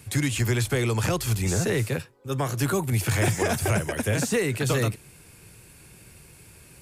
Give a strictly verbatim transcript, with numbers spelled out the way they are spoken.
tuurtje willen spelen om geld te verdienen. Zeker. Dat mag natuurlijk ook niet vergeten worden op de vrijmarkt, hè? Zeker, dat, zeker. Dat,